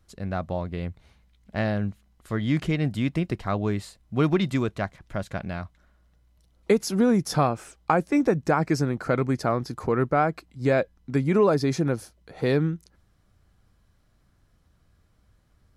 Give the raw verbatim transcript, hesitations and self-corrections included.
in that ball game. And for you, Caden, do you think the Cowboys, what, what do you do with Dak Prescott now? It's really tough. I think that Dak is an incredibly talented quarterback, yet the utilization of him